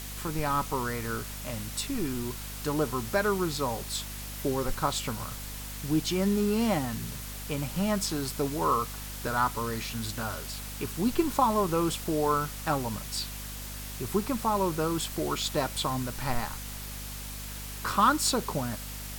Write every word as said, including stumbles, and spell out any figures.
for the operator, and two, deliver better results for the customer, which in the end enhances the work that operations does. If we can follow those four elements, if we can follow those four steps on the path, consequent